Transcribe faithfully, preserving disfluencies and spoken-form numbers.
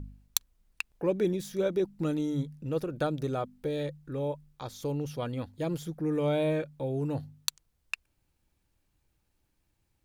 Klɔ beni suɛ be kplani Notre Dame de la Paix lɔ asɔ nous soignons. Yam suklo lɔ ɔwunɔ.